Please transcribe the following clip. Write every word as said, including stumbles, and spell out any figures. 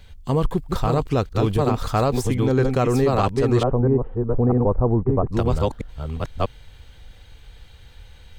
আমার খুব খারাপ লাগতো যখন খারাপ সিগন্যালের কারণে বাচ্চাদের সঙ্গে ফোনে কথা বলতে পারতাম না।